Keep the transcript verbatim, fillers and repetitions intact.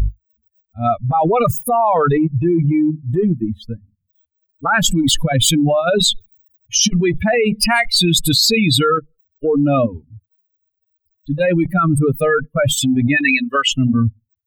Uh, by what authority do you do these things? Last week's question was, should we pay taxes to Caesar or no? Today we come to a third question beginning in verse number